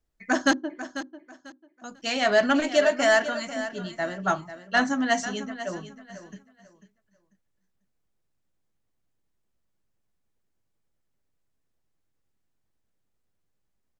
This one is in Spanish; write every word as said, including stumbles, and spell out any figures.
Ok, a ver, no me quiero quedar con esa esquinita. A ver, vamos. Lánzame la siguiente pregunta.